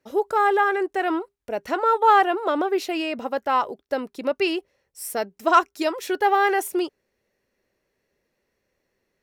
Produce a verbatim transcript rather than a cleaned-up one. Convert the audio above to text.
बहुकालानन्तरं प्रथमवारं मम विषये भवता उक्तं किमपि सद्वाक्यं श्रुतवान् अस्मि।